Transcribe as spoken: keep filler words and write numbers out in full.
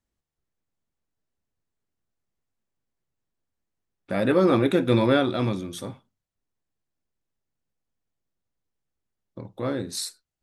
تقريبا أمريكا الجنوبية الأمازون صح؟ طب كويس.